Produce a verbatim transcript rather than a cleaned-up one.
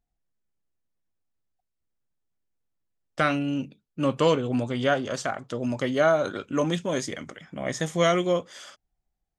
tan notorio, como que ya, ya, exacto, como que ya lo mismo de siempre, ¿no? Ese fue algo